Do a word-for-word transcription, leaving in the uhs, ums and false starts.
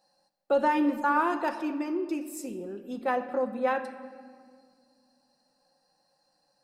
Byddai'n dda gallu mynd dydd Sul i gael profiad